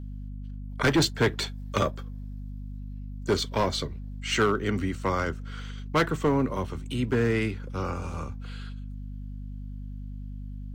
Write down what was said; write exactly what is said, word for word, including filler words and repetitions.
I just picked up this awesome Shure M V five microphone off of eBay. Uh,